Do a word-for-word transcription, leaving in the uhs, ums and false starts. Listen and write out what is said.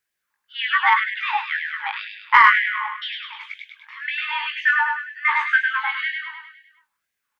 Är